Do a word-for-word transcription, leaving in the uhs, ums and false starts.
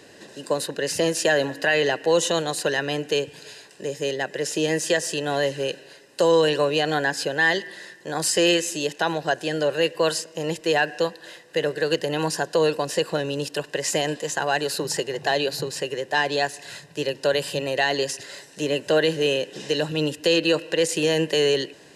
y con su presencia demostrar el apoyo no solamente desde la presidencia, sino desde todo el gobierno nacional. No sé si estamos batiendo récords en este acto, pero creo que tenemos a todo el Consejo de Ministros presentes, a varios subsecretarios, subsecretarias, directores generales, directores de, de los ministerios, presidente del